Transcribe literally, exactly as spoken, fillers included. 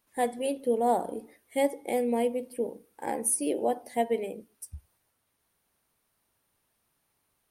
had been to lie hid in my bedroom and see what happened.